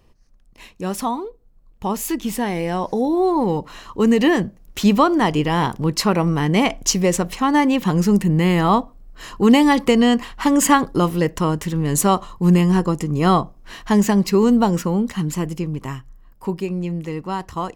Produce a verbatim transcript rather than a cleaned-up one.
여성 버스 기사예요. 오, 오늘은 비번 날이라 모처럼 만에 집에서 편안히 방송 듣네요. 운행할 때는 항상 러브레터 들으면서 운행하거든요. 항상 좋은 방송 감사드립니다. 고객님들과 더